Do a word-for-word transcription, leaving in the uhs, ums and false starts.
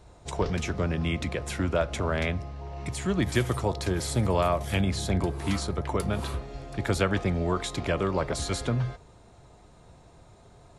equipment you're going to need to get through that terrain. It's really difficult to single out any single piece of equipment because everything works together like a system.